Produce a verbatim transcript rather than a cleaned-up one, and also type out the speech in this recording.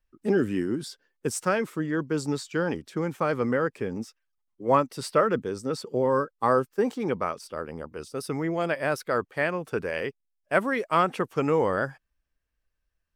interviews, it's time for your business journey. Two in five Americans want to start a business or are thinking about starting a business. And we want to ask our panel today, every entrepreneur